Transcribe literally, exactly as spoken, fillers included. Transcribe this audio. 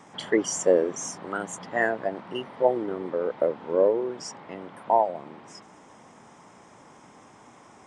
Matrices must have an equal number of rows and columns.